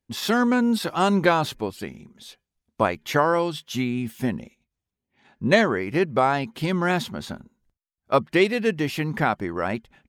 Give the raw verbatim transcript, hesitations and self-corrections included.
Sermons on Gospel Themes by Charles G. Finney. Narrated by Kim Rasmussen. Updated edition copyright